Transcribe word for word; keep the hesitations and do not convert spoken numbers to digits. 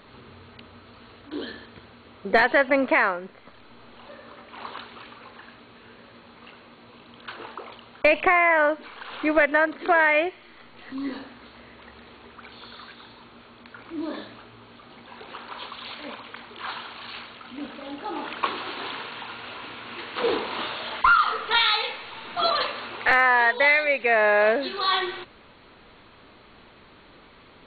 That doesn't count. Hey Kyle, you went on twice. Ah, there we go.